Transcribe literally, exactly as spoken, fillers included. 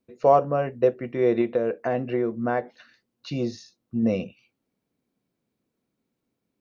former deputy editor Andrew McChesney.